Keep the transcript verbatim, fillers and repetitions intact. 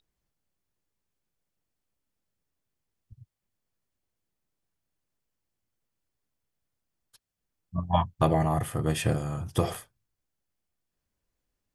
طبعا طبعا عارفه يا باشا، تحفه.